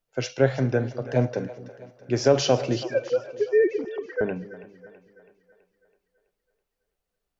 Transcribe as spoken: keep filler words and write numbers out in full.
versprechenden Patenten gesellschaftlich können.